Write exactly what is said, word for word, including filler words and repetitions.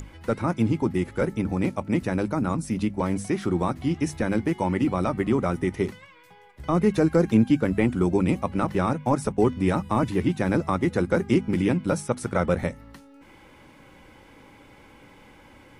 तथा इन्हीं को देखकर इन्होंने अपने चैनल का नाम सीजी क्वाइंस से शुरुआत की। इस चैनल पे कॉमेडी वाला वीडियो डालते थे। आगे चलकर इनकी कंटेंट लोगों ने अपना प्यार और सपोर्ट दिया। आज यही चैनल आगे चलकर एक मिलियन प्लस सब्सक्राइबर है।